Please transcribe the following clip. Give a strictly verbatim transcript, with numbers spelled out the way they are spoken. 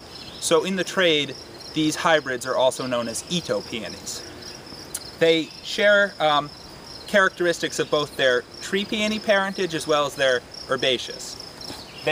So in the trade, these hybrids are also known as Ito peonies. They share um, characteristics of both their tree peony parentage as well as their herbaceous.